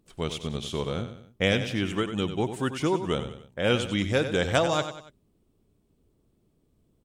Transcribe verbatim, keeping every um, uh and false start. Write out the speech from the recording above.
West Minnesota, and she has written a book for children, As We Head to Hell.